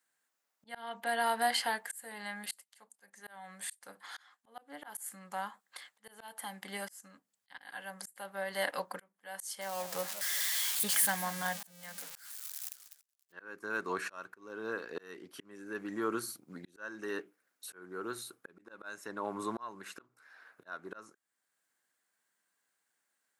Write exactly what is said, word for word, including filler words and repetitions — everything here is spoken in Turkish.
Ya beraber şarkı söylemiştik. Çok da güzel olmuştu. Olabilir aslında. Bir de zaten biliyorsun yani aramızda böyle o grup biraz şey oldu. İlk zamanlar dinliyorduk. Evet evet o şarkıları e, ikimiz de biliyoruz. Güzel de söylüyoruz. E, bir de ben seni omzuma almıştım. Ya biraz